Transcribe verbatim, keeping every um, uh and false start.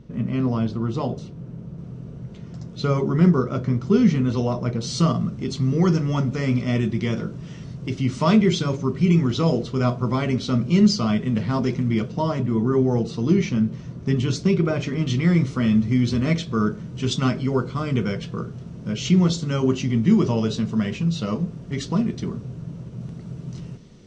and analyze the results. So remember, a conclusion is a lot like a sum. It's more than one thing added together. If you find yourself repeating results without providing some insight into how they can be applied to a real-world solution, then just think about your engineering friend who's an expert, just not your kind of expert. Uh, she wants to know what you can do with all this information, so explain it to her.